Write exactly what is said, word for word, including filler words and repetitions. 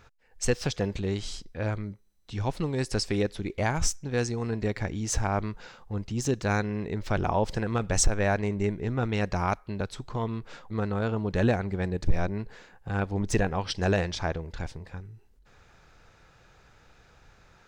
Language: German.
selbstverständlich, ähm, die Hoffnung ist, dass wir jetzt so die ersten Versionen der K Is haben und diese dann im Verlauf dann immer besser werden, indem immer mehr Daten dazukommen, immer neuere Modelle angewendet werden, äh, womit sie dann auch schneller Entscheidungen treffen kann.